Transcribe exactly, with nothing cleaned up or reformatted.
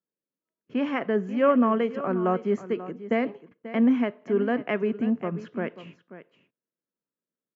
He had a zero knowledge on logistics then and had to learn everything from scratch.